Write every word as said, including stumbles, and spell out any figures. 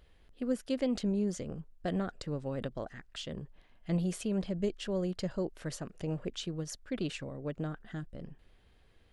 He was given to musing, but not to avoidable action, and he seemed habitually to hope for something which he was pretty sure would not happen.